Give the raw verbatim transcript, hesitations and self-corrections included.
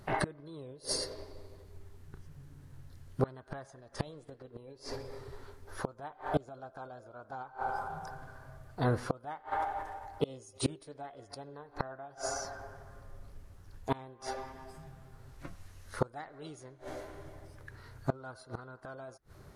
good news, when a person attains the good news, for that is Allah Ta'ala's rada, and for that is, due to that is Jannah, paradise, and for that reason Allah Subhanahu wa Ta'ala